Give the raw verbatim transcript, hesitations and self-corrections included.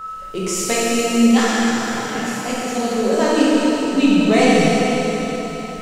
Expecting nothing. Expect someone to do it. It's like we, we ready.